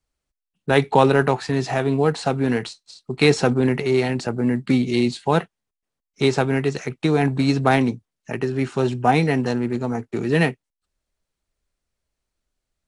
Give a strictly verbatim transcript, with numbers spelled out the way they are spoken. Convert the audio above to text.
Like cholera toxin is having what? Subunits. Okay, subunit A and subunit B. A is for, A subunit is active and B is binding. That is, we first bind and then we become active, isn't it?